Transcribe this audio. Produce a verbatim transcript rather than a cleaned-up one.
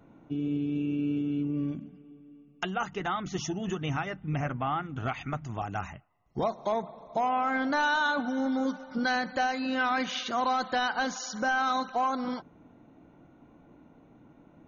अल्लाह के नाम से शुरू जो निहायत मेहरबान रहमत वाला है। वक़त्तअनाहुम इस्नतै अशरत अस्बातन,